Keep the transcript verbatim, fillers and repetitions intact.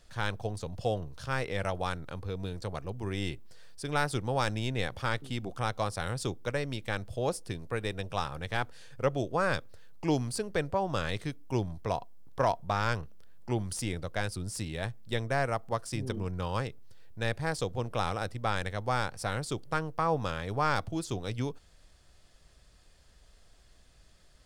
คารคงสมพงษ์ค่ายเอราวัณอำเภอเมืองจังหวัดลพบุรีซึ่งล่าสุดเมื่อวานนี้เนี่ยภาคีบุคลากรสาธารณสุขก็ได้มีการโพสต์ถึงประเด็นดังกล่าวนะครับระบุว่ากลุ่มซึ่งเป็นเป้าหมายคือกลุ่มเปราะเปราะบางกลุ่มเสี่ยงต่อการสูญเสียยังได้รับวัคซีนจำนวนน้อยนายแพทย์โสพลกล่าวและอธิบายนะครับว่าสาธารณสุขตั้งเป้าหมายว่าผู้สูงอายุ